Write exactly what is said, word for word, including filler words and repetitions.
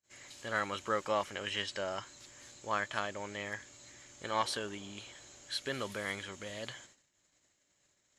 that arm was broke off and it was just uh, wire tied on there. And also the spindle bearings were bad.